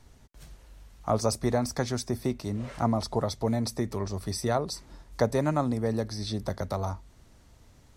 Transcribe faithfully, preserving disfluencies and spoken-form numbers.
Els aspirants que justifiquin, amb els corresponents títols oficials, que tenen el nivell exigit de català.